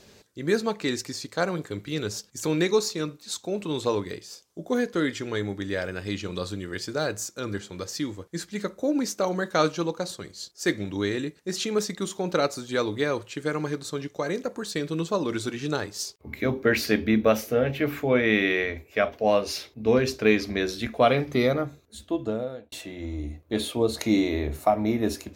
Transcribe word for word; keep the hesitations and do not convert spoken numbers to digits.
E mesmo aqueles que ficaram em Campinas estão negociando desconto nos aluguéis. O corretor de uma imobiliária na região das universidades, Anderson da Silva, explica como está o mercado de locações. Segundo ele, estima-se que os contratos de aluguel tiveram uma redução de quarenta por cento nos valores originais. O que eu percebi bastante foi que após dois, três meses de quarentena, estudante, pessoas que, famílias que